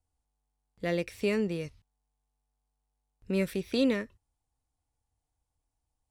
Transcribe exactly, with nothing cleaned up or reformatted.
La lección diez. Mi oficina